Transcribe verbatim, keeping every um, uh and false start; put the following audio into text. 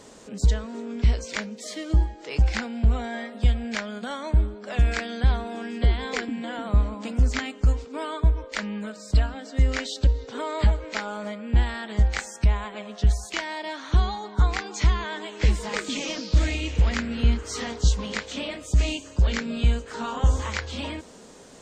Stone has come to become one. You're no longer alone. Now I know things might go wrong, and the stars we wished upon are falling out of the sky. Just gotta hold on tight, 'cause I can't breathe when you touch me, can't speak when you call. I can't